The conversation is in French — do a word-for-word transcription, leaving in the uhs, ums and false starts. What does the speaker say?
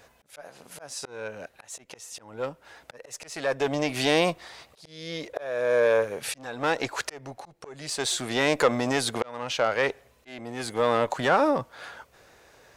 Face à ces questions-là, est-ce que c'est la Dominique Vien qui, euh, finalement, écoutait beaucoup Poly se souvient comme ministre du gouvernement Charest et ministre du gouvernement Couillard?